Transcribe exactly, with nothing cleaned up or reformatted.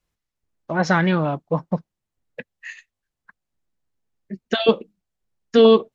तो आसानी होगा आपको। तो तो